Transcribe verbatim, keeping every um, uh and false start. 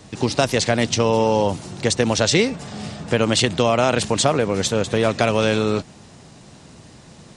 Circunstancias que han hecho que estemos así, pero me siento ahora responsable porque estoy, estoy al cargo del...